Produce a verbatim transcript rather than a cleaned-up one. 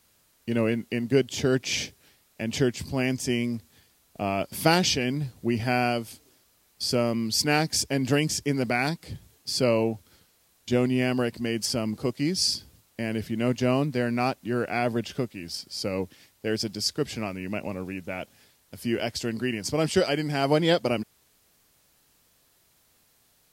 you know, in, in good church and church planting uh, fashion, we have some snacks and drinks in the back. So Joan Yamrick made some cookies. And if you know Joan, they're not your average cookies. So there's a description on there. You might want to read that. A few extra ingredients. But I'm sure I didn't have one yet, but I'm